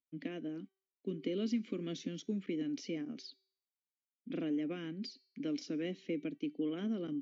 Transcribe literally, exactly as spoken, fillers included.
tancada conté les informacions confidencials, rellevants del saber fer particular de l'empresa.